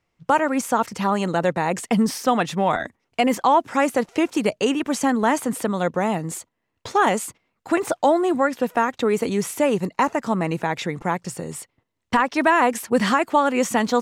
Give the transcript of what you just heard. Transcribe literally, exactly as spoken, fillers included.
buttery soft Italian leather bags, and so much more. And is all priced at fifty to eighty percent less than similar brands. Plus, Quince only works with factories that use safe and ethical manufacturing practices. Pack your bags with high-quality essentials